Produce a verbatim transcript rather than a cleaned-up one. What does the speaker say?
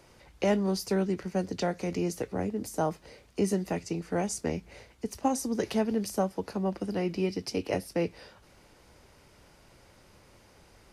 and most thoroughly prevent the dark ideas that Ryan himself is infecting for Esme. It's possible that Kevin himself will come up with an idea to take Esme